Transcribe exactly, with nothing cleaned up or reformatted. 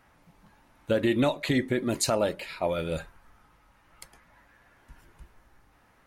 They did not keep it metallic, however.